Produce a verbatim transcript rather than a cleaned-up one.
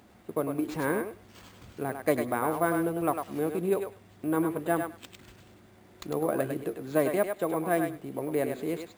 Còn bị sáng là cảnh báo vang nâng lọc méo tín hiệu năm mươi phần trăm. Nó gọi là hiện tượng dày thép trong âm thanh, thì bóng đèn sẽ